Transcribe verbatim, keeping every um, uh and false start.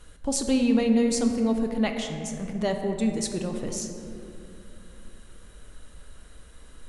Possibly you may know something of her connections and can therefore do this good office.